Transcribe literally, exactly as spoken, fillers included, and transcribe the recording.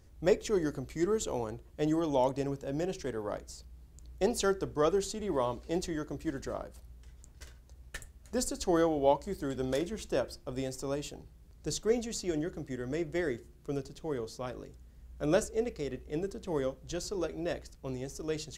Make sure your computer is on and you are logged in with administrator rights. Insert the Brother C D ROM into your computer drive. This tutorial will walk you through the major steps of the installation. The screens you see on your computer may vary from the tutorial slightly. Unless indicated in the tutorial, just select Next on the installation screen.